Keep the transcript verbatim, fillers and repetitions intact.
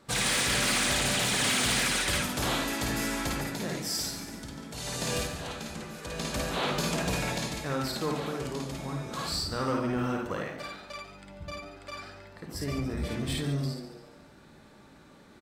Nice. Now let's go play a little more of this, now that we know how to play it. Cutscenes, extra missions.